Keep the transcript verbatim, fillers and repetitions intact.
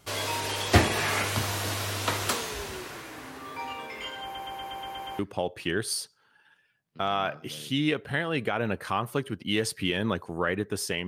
Paul Pierce. Uh, he apparently got in a conflict with E S P N like right at the same